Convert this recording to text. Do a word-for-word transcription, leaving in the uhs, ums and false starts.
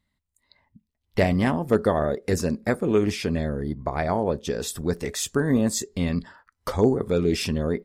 Daniela Vergara is an evolutionary biologist with experience in coevolutionary